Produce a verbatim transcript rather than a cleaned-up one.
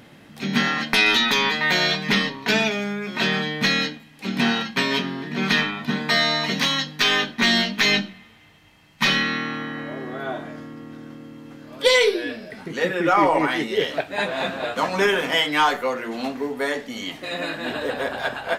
Let it all hang in. Don't let it hang out because it won't go back in.